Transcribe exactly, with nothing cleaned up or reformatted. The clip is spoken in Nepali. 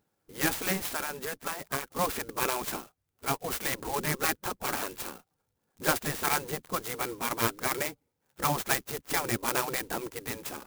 यसले सरनजितलाई आक्रोशित बनाउँछ र उसले भूदेवलाई थप्पड हान्छ, जसले सरनजितको जीवन बर्बाद गर्ने र उसलाई चिच्याउने बनाउने धम्की दिन्छ।